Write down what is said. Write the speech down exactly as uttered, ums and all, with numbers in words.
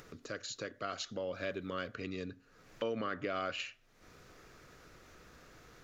Texas Tech basketball ahead, in my opinion. Oh, my gosh.